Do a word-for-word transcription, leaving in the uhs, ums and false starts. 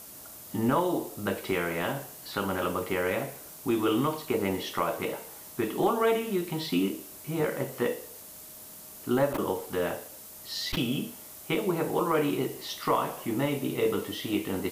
no bacteria, Salmonella bacteria, we will not get any stripe here. But already you can see here at the level of the C, here we have already a stripe. You may be able to see it in this